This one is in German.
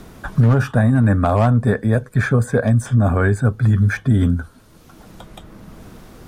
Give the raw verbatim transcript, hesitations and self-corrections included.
Nur steinerne Mauern der Erdgeschosse einzelner Häuser blieben stehen.